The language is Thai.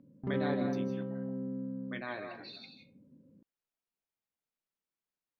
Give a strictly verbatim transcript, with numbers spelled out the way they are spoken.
ไม่ได้จริงๆครับไม่ได้เลยครับ